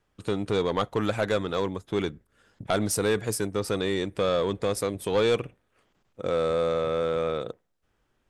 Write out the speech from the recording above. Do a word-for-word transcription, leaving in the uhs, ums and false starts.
قلت ان انت يبقى معاك كل حاجه من اول ما تتولد، الحياه المثاليه، بحيث انت مثلا ايه، انت وانت مثلا صغير، آه